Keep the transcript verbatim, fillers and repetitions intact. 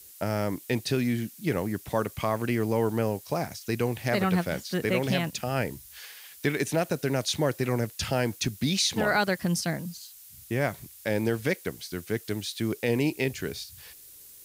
um, until you, you know, you're part of poverty or lower middle class. They don't have they don't a defense. Have, they, they don't can't. have time. They, it's not that they're not smart. They don't have time to be smart. There are other concerns. Yeah. And they're victims. They're victims to any interest.